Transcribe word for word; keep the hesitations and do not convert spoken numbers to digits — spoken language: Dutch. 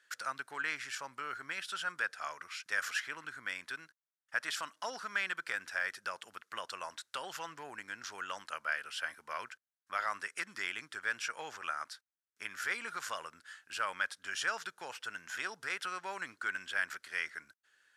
aan de colleges van burgemeesters en wethouders der verschillende gemeenten. Het is van algemene bekendheid dat op het platteland tal van woningen voor landarbeiders zijn gebouwd, waaraan de indeling te wensen overlaat. In vele gevallen zou met dezelfde kosten een veel betere woning kunnen zijn verkregen.